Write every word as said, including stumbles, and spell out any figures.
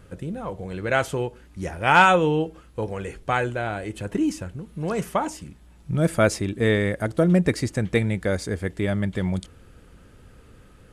latina o con el brazo llagado o con la espalda hecha trizas, ¿no? No es fácil. No es fácil. Eh, actualmente existen técnicas efectivamente mucho